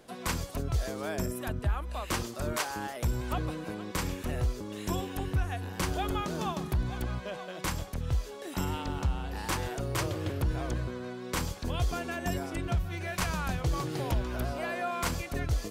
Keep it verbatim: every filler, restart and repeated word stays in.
Eh ouais. Scatter, papa. Alright. Papa. Boum, boum, belle. Oh, maman. Ah, oh. Moi, banale, chino, figue, na, yo, maman. Yeah, yo, architect.